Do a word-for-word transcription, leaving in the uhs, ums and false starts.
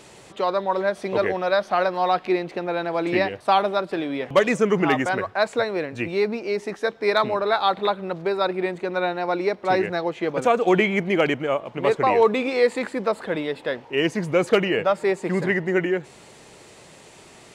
चौदह मॉडल है, single okay. Owner है, साढ़े नौ लाख की रेंज के अंदर रहने वाली है, साठ हजार चली हुई है, बड़ी सनरूफ मिलेगी इसमें, एस लाइन वेरिएंट। ये भी ए सिक्स है, तेरह मॉडल है, आठ लाख नब्बे हजार की रेंज के अंदर रहने वाली है, प्राइस नेगोशिएबल। अच्छा, ओडी की कितनी गाड़ी अपने अपने पास खड़ी है? ओडी की ए सिक्स की दस खड़ी है इस टाइम, ए सिक्स दस खड़ी है, दस ए सिक्स। क्यू थ्री कितनी खड़ी है?